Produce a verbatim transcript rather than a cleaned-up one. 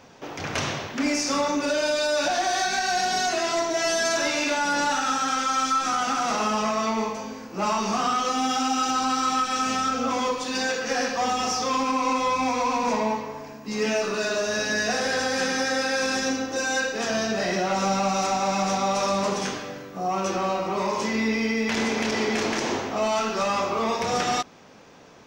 Mi semble la mala noche que pasó y el relente que me da al garrotín, al garrotín.